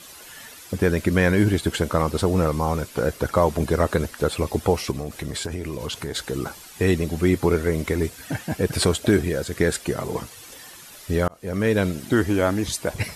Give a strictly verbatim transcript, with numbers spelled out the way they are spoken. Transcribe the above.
Ja tietenkin meidän yhdistyksen kannalta se unelma on, että, että kaupunkirakenne pitäisi olla kuin possumunkki, missä hillo olisi keskellä. Ei niin kuin Viipurin rinkeli, että se olisi tyhjää se keskialue. Ja, ja meidän... Tyhjää mistä?